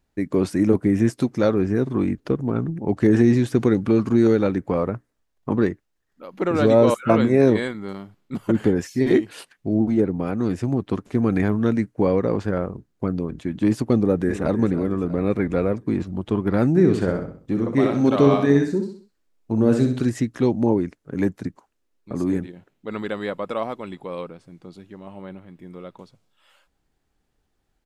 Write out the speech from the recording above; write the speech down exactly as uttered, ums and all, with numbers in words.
Y, cos- y lo que dices tú, claro, ese ruido, hermano. ¿O qué se dice usted, por ejemplo, el ruido de la licuadora? Hombre, No, pero la eso da, licuadora da lo miedo. entiendo. Uy, pero es que, Sí. uy, hermano, ese motor que manejan una licuadora, o sea, cuando yo, yo he visto cuando las desarman y bueno, las van a arreglar algo y es un motor grande, o sea, yo creo que un motor de Trabajo. esos, uno hace un triciclo móvil, eléctrico, a En lo bien. serio. Bueno, mira, mi papá trabaja con licuadoras, entonces yo más o menos entiendo la cosa.